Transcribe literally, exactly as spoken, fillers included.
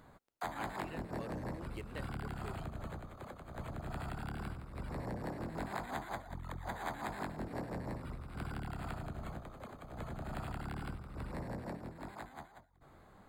என்ன